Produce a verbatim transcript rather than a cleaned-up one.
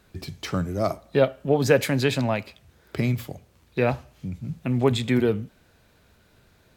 to turn it up. Yeah. What was that transition like? Painful. Yeah? Mm-hmm. And what'd you do to